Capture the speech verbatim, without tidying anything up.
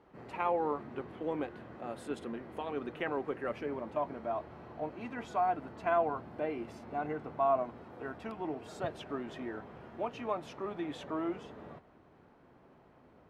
tower deployment uh, system. Follow me with the camera real quick here, I'll show you what I'm talking about. On either side of the tower base, down here at the bottom, there are two little set screws here. Once you unscrew these screws,